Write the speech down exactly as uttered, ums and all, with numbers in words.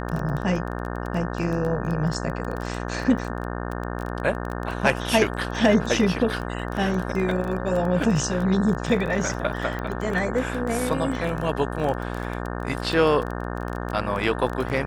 あの配配給を言いましたけどえ配給配給を配給を子供と一緒に見に行ったぐらいしか見てないですね。その辺は僕も一応あの予告編